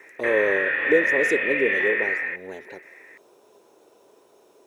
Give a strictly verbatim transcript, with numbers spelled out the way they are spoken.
เอ่อเรื่องความรู้สึกมันอยู่ในนโยบายของโรงแรมครับ